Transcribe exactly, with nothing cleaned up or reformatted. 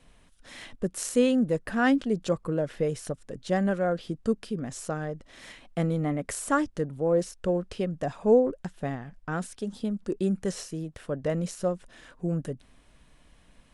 But seeing the kindly jocular face of the general, he took him aside and in an excited voice told him the whole affair, asking him to intercede for Denisov, whom the